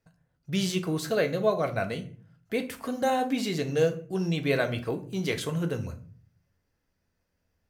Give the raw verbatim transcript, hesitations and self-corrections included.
बिजिखौ सोलायनो बावगारनानै बे थुखोन्दा बिजिजोंनो उननि बेरामिखौ इन्जेक्सन होदोंमोन।